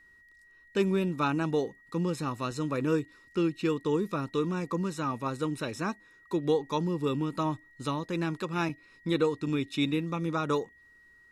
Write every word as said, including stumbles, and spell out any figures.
Tây Nguyên và Nam Bộ có mưa rào và dông vài nơi, từ chiều tối và tối mai có mưa rào và dông rải rác, cục bộ có mưa vừa mưa to, gió Tây Nam cấp hai, nhiệt độ từ mười chín đến ba mươi ba độ.